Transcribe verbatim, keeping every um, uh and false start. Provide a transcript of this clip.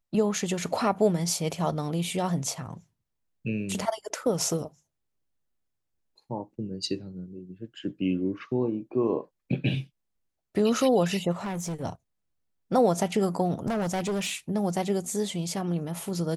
优势就是跨部门协调能力需要很强，是嗯，它的一个特色。跨部门协调能力，你是指比如说一个，比如说我是学会计的，那我在这个公，那我在这个是，那我在这个咨询项目里面负责的